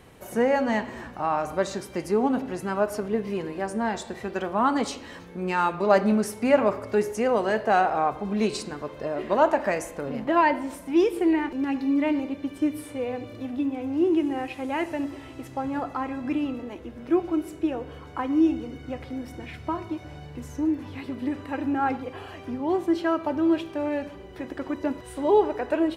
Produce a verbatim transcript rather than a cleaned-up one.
Сцены, с больших стадионов признаваться в любви. Но я знаю, что Федор Иванович был одним из первых, кто сделал это публично. Вот была такая история? Да, действительно. На генеральной репетиции Евгения Онегина Шаляпин исполнял арию Гремина. И вдруг он спел: «Онегин, я клянусь на шпаге, безумно я люблю торнаги». И он сначала подумал, что это какое-то слово, которое